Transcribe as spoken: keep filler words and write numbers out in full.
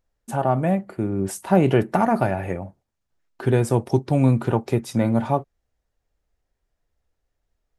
사람의 그 스타일을 따라가야 해요. 그래서 보통은 그렇게 진행을 하고